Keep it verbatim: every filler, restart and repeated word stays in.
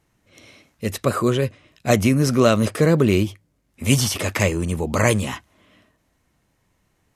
Это, похоже, один из главных кораблей. Видите, какая у него броня?